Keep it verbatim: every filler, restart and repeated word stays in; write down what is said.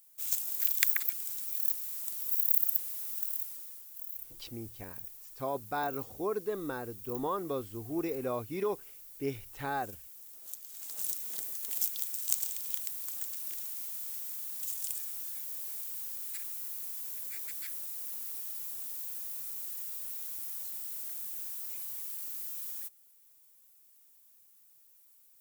می کرد تا برخورد مردمان با ظهور الهی رو بهتر